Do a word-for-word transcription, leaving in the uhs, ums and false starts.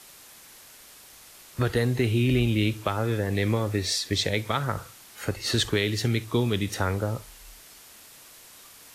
hvordan det hele egentlig ikke bare vil være nemmere, hvis, hvis jeg ikke var her. Fordi så skulle jeg ligesom ikke gå med de tanker.